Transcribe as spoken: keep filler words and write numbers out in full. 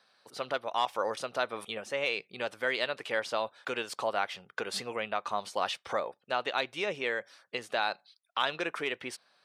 some type of offer or some type of, you know, say, hey, you know, at the very end of the carousel, go to this call to action, go to singlegrain dot com slash pro. Now, the idea here is that I'm going to create a piece